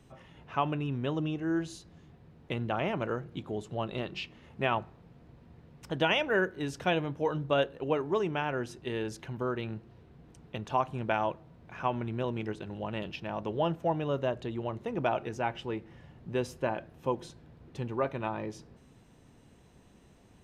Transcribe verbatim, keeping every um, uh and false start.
how many millimeters in diameter equals one inch. Now, the diameter is kind of important, but what really matters is converting and talking about how many millimeters in one inch. Now, the one formula that uh, you want to think about is actually this that folks tend to recognize